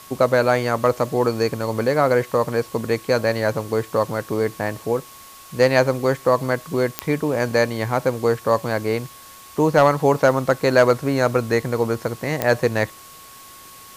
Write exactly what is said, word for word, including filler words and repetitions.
का पहला यहाँ पर सपोर्ट देखने को मिलेगा। अगर स्टॉक ने इसको ब्रेक किया देन यहाँ से हमको स्टॉक में to eight nine four, then यहाँ से हमको स्टॉक में to eight three to and then यहाँ से हमको स्टॉक में again to seven four seven तक के लेवल्स भी यहाँ पर देखने को मिल सकते हैं ऐसे नेक्स्ट